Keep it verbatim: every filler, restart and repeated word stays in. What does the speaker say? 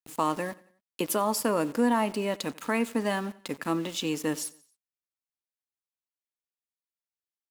Father, it's also a good idea to pray for them to come to Jesus.